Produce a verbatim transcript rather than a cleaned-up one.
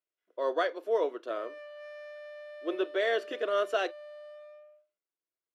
or right before overtime, when the Bears kick an onside